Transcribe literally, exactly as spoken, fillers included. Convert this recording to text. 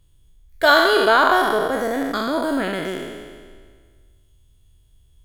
కానీ బాబా గొప్పదనం అమోఘమైనది.